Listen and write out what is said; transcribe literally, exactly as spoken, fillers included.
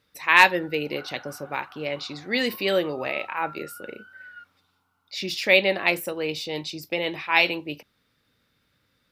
have invaded Czechoslovakia, and she's really feeling away, obviously. She's trained in isolation. She's been in hiding because